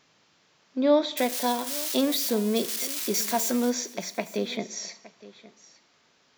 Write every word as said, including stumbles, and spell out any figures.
Neostrata aims to meet its customers' expectations